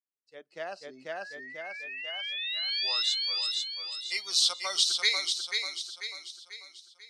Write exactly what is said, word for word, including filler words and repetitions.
Ted Cassidy, Ted Cassidy, Ted Cassidy, Ted Cassidy was supposed to. He was supposed to be.